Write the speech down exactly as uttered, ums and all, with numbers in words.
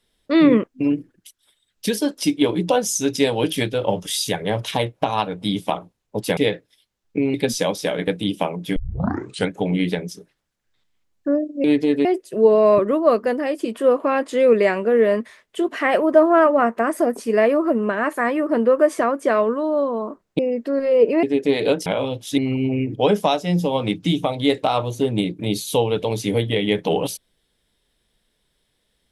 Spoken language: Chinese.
嗯嗯，就是其有一段时间，我觉得我不想要太大的地方，我讲些嗯一个小小的一个地方就全公寓这样子。对对对，我如果跟他一起住的话，只有两个人住排屋的话，哇，打扫起来又很麻烦，又很多个小角落。对对，因为对对对，而且还要嗯，我会发现说，你地方越大，不是你你收的东西会越来越多。